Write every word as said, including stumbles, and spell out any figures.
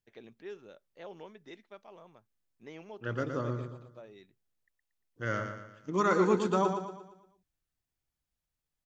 daquela empresa, é o nome dele que vai pra lama. Nenhuma outra é empresa vai querer contratar ele. É. Agora, eu vou te dar